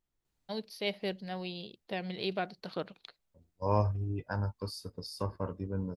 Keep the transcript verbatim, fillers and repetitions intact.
ناوي تسافر؟ ناوي تعمل ايه بعد التخرج؟ والله أنا قصة السفر دي بالنسبة